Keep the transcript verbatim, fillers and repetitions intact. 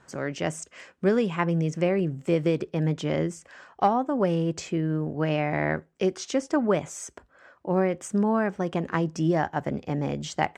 or just really having these very vivid images, all the way to where it's just a wisp, or it's more of like an idea of an image that